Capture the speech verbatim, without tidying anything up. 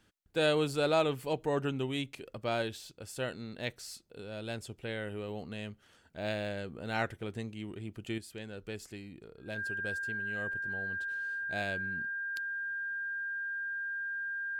There was a lot of uproar during the week about a certain ex-Leinster uh, player who I won't name. Uh, an article I think he he produced saying that basically uh, Leinster are the best team in Europe at the moment. Um,